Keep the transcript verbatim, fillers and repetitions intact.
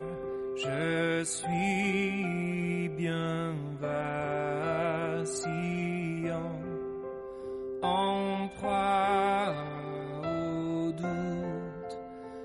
Je suis bien vacillant, en proie